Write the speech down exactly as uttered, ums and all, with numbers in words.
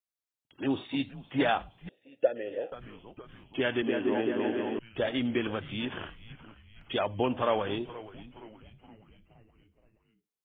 mais aussi tu as ta maison, tu as des maisons, tu as une belle voiture, tu as bon travail,